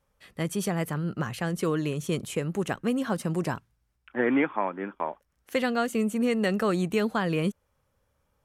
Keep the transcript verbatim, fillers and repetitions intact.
那接下来咱们马上就连线全部长。喂，你好，全部长。哎，您好，您好。非常高兴今天能够以电话连